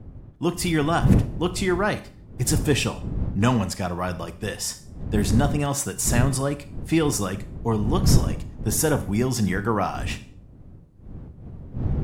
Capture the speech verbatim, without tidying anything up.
Look to your left. Look to your right. It's official. No one's got a ride like this. There's nothing else that sounds like, feels like, or looks like the set of wheels in your garage.